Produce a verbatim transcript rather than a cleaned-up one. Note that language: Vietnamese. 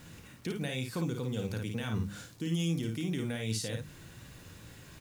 trước nay không được công nhận tại Việt Nam. Tuy nhiên, dự kiến điều này sẽ